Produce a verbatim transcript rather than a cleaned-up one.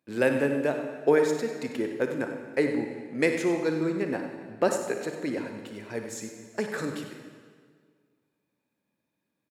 ꯂꯟꯗꯟꯗ ꯑꯣꯌꯦꯁꯇꯔ ticket ꯑꯗꯨꯅ ꯑꯩꯕꯨ ꯃꯦꯇ꯭ꯔꯣꯒ ꯂꯣꯏꯅꯅ ꯕꯁꯇ ꯆꯠꯄ ꯌꯥꯍꯟꯈꯤ ꯍꯥꯏꯕꯁꯤ ꯑꯩ ꯈꯪꯈꯤꯗꯦ꯫